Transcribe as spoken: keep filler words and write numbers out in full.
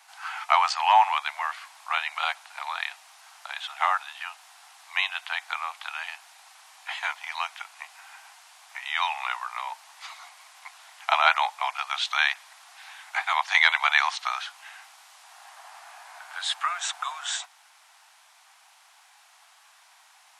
I was alone with him. We're riding back to L A, and I said, Howard, did you mean to take that off today? And he looked at me. You'll never know. And I don't know to this day. I don't think anybody else does. The Spruce Goose